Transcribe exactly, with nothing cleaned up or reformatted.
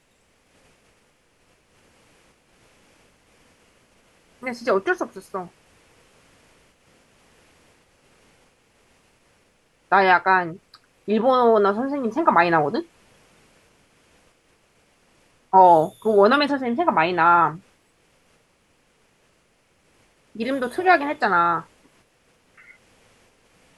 그냥 진짜 어쩔 수 없었어. 나 약간 일본어 선생님 생각 많이 나거든? 어, 그 원어민 선생님 생각 많이 나. 이름도 특이하긴 했잖아.